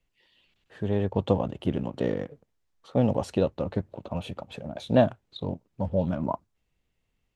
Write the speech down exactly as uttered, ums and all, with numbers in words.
触れることができるので、そういうのが好きだったら結構楽しいかもしれないですね。その方面は。